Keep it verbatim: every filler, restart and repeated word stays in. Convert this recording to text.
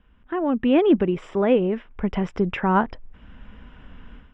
I won't be anybody's slave, protested Trot.